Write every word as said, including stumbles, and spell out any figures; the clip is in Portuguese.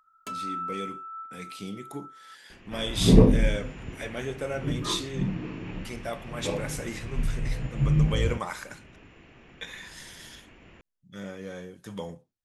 de banheiro é, químico, mas é, é majoritariamente quem tá com mais pressa aí no, banheiro- no banheiro marca. Ai, ai, muito bom.